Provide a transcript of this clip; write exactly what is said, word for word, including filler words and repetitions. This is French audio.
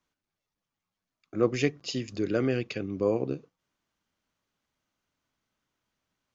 L'objectif de l'American Board